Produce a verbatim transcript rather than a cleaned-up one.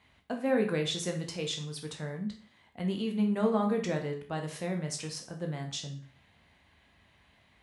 A very gracious invitation was returned, and the evening no longer dreaded by the fair mistress of the mansion.